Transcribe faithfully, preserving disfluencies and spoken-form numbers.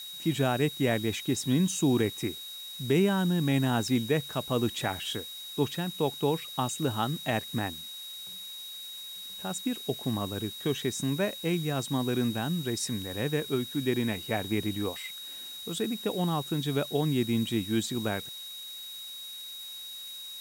Ticaret yerleşkesinin sureti. Beyanı menazilde kapalı çarşı. Doçent Doktor Aslıhan Erkmen. Tasvir okumaları köşesinde el yazmalarından resimlere ve öykülerine yer veriliyor. Özellikle on altıncı ve on yedinci yüzyıllarda